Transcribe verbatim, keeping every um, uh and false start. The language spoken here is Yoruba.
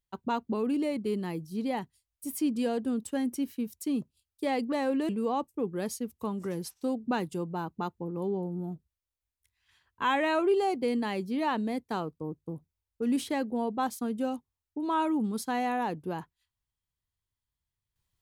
àpapọ̀ orílẹ̀-èdè Nàìjíríà títí di ọdún twenty fifteen kí ẹgbẹ́ olóṣèlú All Progressives Congress tó gbàjọba àpapọ̀ lọ́wọ́ wọn. Ààrẹ orílẹ̀-èdè Nàìjíríà mẹ́ta ọ̀tọ̀ọ̀tọ̀ Olúṣẹ́gun Ọbásanjọ́, Umaru Musa Yar'Adua